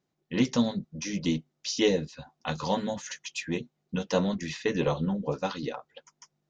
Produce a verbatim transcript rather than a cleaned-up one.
L'étendue des pièves a grandement fluctué, notamment du fait de leur nombre variable.